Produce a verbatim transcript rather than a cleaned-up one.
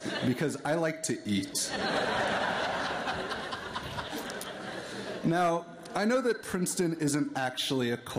because I like to eat. Now, I know that Princeton isn't actually a